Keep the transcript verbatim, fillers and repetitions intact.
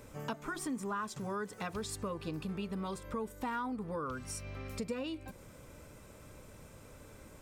A person's last words ever spoken can be the most profound words. Today,